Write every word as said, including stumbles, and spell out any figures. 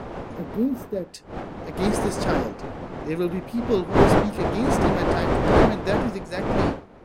against that, against this child. There will be people who will speak against him at time to time, and that is exactly